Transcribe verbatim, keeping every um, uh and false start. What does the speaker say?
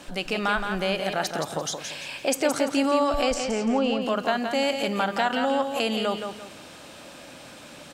de quema de rastrojos. Este objetivo es muy importante enmarcarlo en lo